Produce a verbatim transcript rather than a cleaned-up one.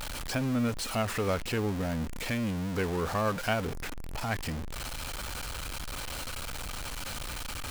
Ten minutes after that cablegram came, they were hard at it, packing.